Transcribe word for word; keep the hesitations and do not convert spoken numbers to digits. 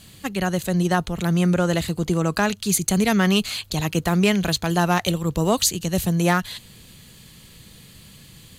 que era defendida por la miembro del Ejecutivo local, Kisi Chandiramani, y a la que también respaldaba el Grupo Vox y que defendía